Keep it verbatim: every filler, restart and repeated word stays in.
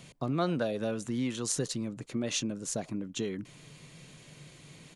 On Monday, there was the usual sitting of the Commission of the second of June.